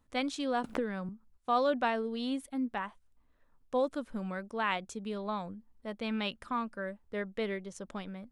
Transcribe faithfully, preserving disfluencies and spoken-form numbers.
Then she left the room, followed by Louise and Beth, both of whom were glad to be alone, that they might conquer their bitter disappointment.